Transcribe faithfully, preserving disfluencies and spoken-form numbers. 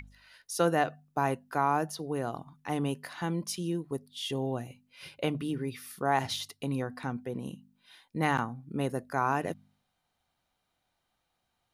so that by God's will I may come to you with joy and be refreshed in your company. Now may the God of